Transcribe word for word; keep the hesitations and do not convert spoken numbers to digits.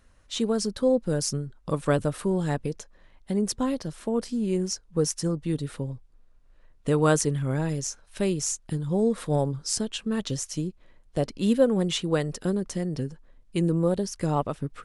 She was a tall person, of rather full habit, and in spite of forty years was still beautiful. There was in her eyes, face, and whole form such majesty that even when she went unattended, in the modest garb of a